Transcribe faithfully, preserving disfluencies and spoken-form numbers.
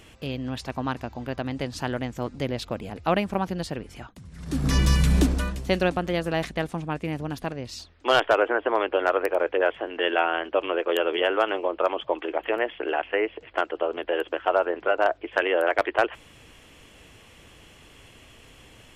en nuestra comarca, concretamente en San Lorenzo del Escorial. Ahora información de servicio. Centro de pantallas de la D G T, Alfonso Martínez, buenas tardes. Buenas tardes. En este momento en la red de carreteras del entorno de Collado Villalba no encontramos complicaciones. Las seis están totalmente despejadas de entrada y salida de la capital.